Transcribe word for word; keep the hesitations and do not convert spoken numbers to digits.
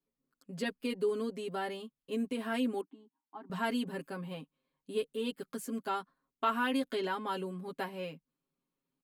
जबकि दोनों दीवारें इंतहाई मोटी और भारी भरकम हैं। ये एक किस्म का पहाड़ी किला मालूम होता है।